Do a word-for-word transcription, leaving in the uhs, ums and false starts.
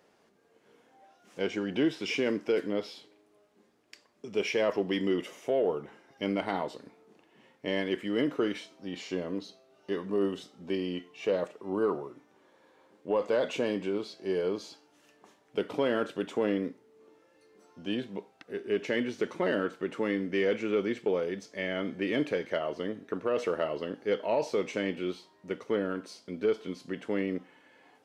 As you reduce the shim thickness, the shaft will be moved forward in the housing. And if you increase these shims, it moves the shaft rearward. What that changes is the clearance between these, it changes the clearance between the edges of these blades and the intake housing, compressor housing. It also changes the clearance and distance between